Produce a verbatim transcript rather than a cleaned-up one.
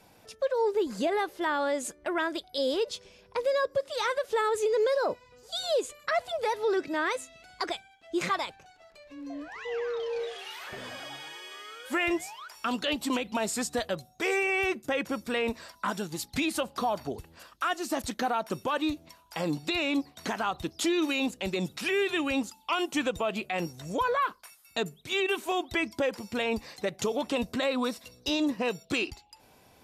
To put all the yellow flowers around the edge, and then I'll put the other flowers in the middle. Yes, I think that will look nice. Okay, hier gaan ek. Friends, I'm going to make my sister a big paper plane out of this piece of cardboard. I just have to cut out the body and then cut out the two wings and then glue the wings onto the body and voila! A beautiful big paper plane that Toko can play with in her bed.